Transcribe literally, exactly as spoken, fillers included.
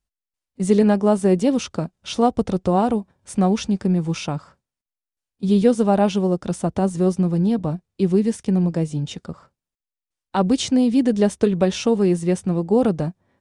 Зеленоглазая девушка шла по тротуару с наушниками в ушах. Ее завораживала красота звездного неба и вывески на магазинчиках. Обычные виды для столь большого и известного города